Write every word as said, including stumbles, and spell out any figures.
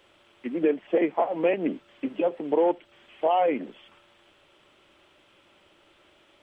He didn't say how many. He just brought files.